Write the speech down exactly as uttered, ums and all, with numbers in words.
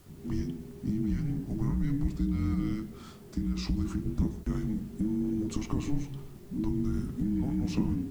Bien, y bien, o más bien pues tiene, tiene su dificultad. Hay muchos casos donde no, no saben